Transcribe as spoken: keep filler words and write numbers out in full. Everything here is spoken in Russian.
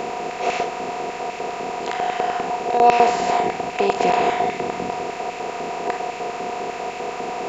Питер.